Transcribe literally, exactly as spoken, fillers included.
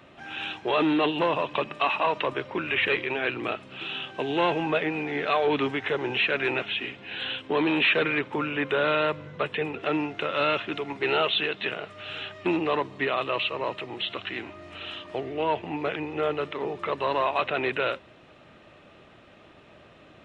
وأن الله قد أحاط بكل شيء علما. اللهم إني أعوذ بك من شر نفسي ومن شر كل دابة أنت آخذ بناصيتها إن ربي على صراط مستقيم. اللهم إنا ندعوك ضراعة نداء